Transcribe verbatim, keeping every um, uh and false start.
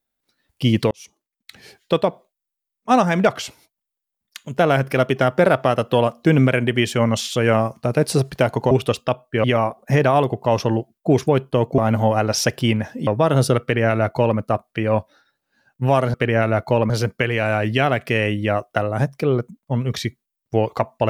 Kiitos. Tota, Anaheim Ducks tällä hetkellä pitää peräpäätä tuolla Tynmeren divisioonassa ja tätä itse asiassa pitää koko kuusitoista tappia ja heidän alkukausi on ollut kuusi voittoa kuin N H L:ssäkin ja varsinaisella peliajalla kolme tappioa varsinaisella peliajalla ja kolme sen peliajan jälkeen ja tällä hetkellä on yksi kappale